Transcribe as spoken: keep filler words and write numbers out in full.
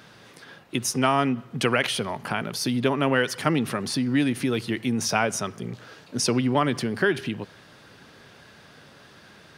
it's non-directional kind of, so you don't know where it's coming from, so you really feel like you're inside something. And so we wanted to encourage people